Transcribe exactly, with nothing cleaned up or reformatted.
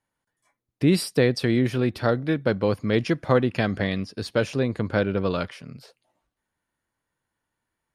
These states are usually targeted by both major party campaigns, especially in competitive elections.